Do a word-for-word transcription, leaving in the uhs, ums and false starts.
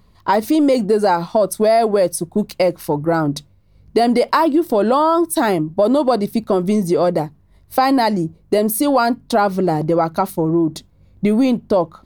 I fit make desert hot well well to cook egg for ground. Dem dey argue for long time but nobody fit convince the other. Finally, dem see one traveler dey waka for road. The wind talk,